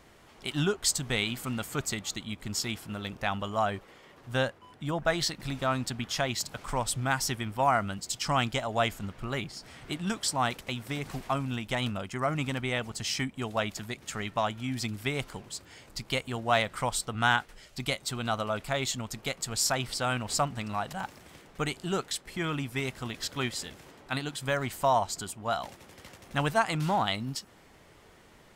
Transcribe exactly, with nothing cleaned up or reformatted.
It looks to be, from the footage that you can see from the link down below, that you're basically going to be chased across massive environments to try and get away from the police. It looks like a vehicle-only game mode. You're only going to be able to shoot your way to victory by using vehicles to get your way across the map, to get to another location, or to get to a safe zone or something like that. But it looks purely vehicle exclusive, and it looks very fast as well. Now with that in mind,